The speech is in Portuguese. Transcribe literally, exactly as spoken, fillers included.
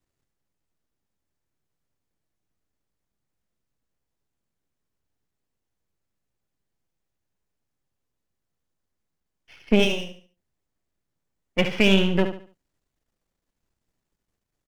Sim, sim, do-